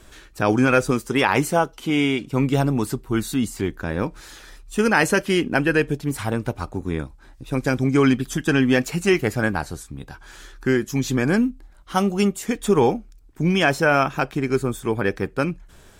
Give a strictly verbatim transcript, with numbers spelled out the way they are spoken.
자, 우리나라 선수들이 아이스하키 경기하는 모습 볼 수 있을까요? 최근 아이스하키 남자 대표팀이 사령탑 바꾸고요. 평창 동계올림픽 출전을 위한 체질 개선에 나섰습니다. 그 중심에는 한국인 최초로 북미 아시아 하키리그 선수로 활약했던